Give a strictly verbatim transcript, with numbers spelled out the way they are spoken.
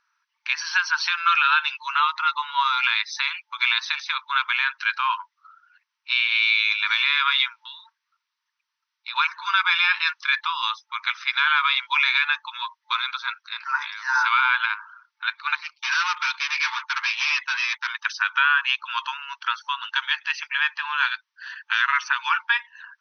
Que esa sensación no la da ninguna otra como la de Cell, porque la de Cell sí fue una pelea entre todos. Y la pelea de Majin Buu, igual que una pelea entre todos, porque al final a Majin Buu le ganan como poniéndose en, en se va a la, a la una gestionada, pero tiene que aguantar Vegeta, tiene que estar mister Satan, y hay como todo un trasfondo, un cambio, este simplemente una agarrarse a golpe,